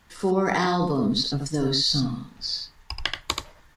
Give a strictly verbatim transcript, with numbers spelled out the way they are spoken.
four albums of those songs.